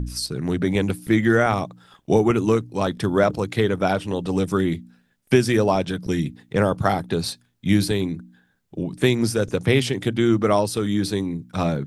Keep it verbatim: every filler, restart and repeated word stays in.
and we began to figure out what would it look like to replicate a vaginal delivery physiologically in our practice using things that the patient could do, but also using uh,